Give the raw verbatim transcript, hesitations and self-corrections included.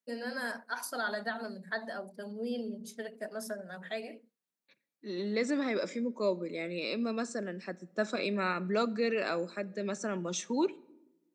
ان انا احصل على دعم من حد او تمويل من شركة مثلا او حاجة؟ لازم هيبقى في مقابل، يعني يا اما مثلا هتتفقي مع بلوجر او حد مثلا مشهور